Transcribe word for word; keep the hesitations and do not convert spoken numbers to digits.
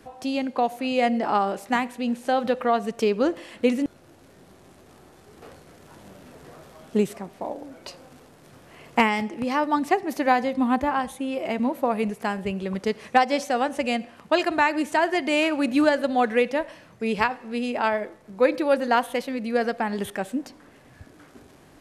Tea and coffee and uh, snacks being served across the table. Ladies and please come forward. And we have amongst us Mister Rajesh Mohata, our C M O for Hindustan Zinc Limited. Rajesh sir, once again, welcome back. We started the day with you as the moderator. We have, we are going towards the last session with you as a panel discussant.